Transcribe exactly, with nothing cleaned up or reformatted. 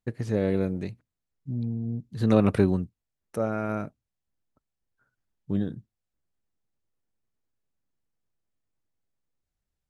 Creo que sea grande. Mm, es una buena pregunta. Uy, no.